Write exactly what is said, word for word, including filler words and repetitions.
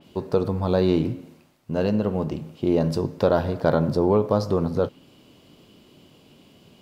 उत्तर तुम्हाला येईल नरेंद्र मोदी हे यांचं उत्तर आहे, कारण जवळपास दोन हजार